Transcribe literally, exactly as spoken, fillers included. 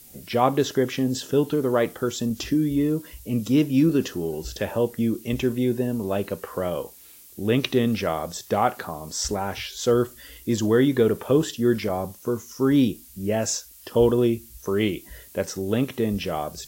Job descriptions filter the right person to you and give you the tools to help you interview them like a pro. LinkedInjobs.com slash surf is where you go to post your job for free. Yes, totally free. That's LinkedInjobs.com